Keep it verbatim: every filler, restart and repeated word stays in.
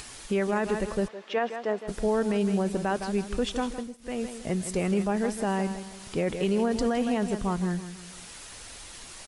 He arrived at the cliff just as the poor maiden was about to be pushed off into space, and standing by her side, dared anyone to lay hands upon her.